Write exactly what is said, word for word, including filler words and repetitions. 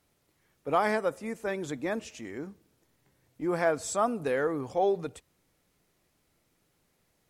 But I have a few things against you. You have some there who hold the